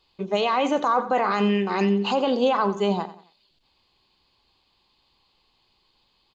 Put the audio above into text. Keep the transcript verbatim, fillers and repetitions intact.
فهي عايزة تعبر عن عن الحاجة اللي هي عاوزاها.